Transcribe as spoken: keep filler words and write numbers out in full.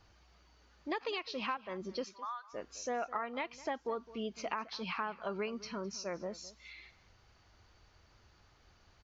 nothing actually happens, it just logs it. So our next step will be to actually have a ringtone service.